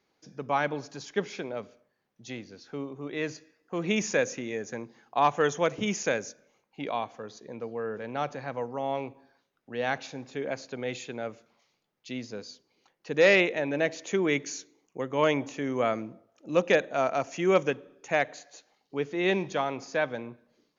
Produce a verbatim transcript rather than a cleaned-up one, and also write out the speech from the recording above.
the Bible's description of Jesus, who, who is who he says he is, and offers what he says he offers in the Word, and not to have a wrong reaction to estimation of Jesus. Today and the next two weeks, we're going to um, look at a, a few of the texts within John seven